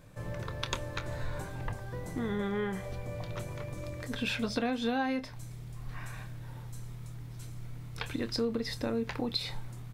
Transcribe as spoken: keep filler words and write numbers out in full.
М-м-м. Как же ж раздражает. Придется выбрать второй путь.